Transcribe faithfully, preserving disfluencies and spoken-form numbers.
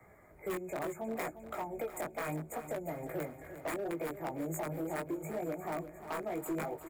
勸阻衝突、抗擊疾病、促進人權、保護地球免受氣候變遷嘅影響、捍衛自由、